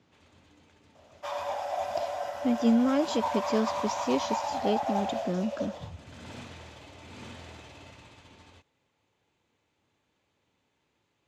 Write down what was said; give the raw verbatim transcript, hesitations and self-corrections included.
Один мальчик хотел спасти шестилетнего ребенка.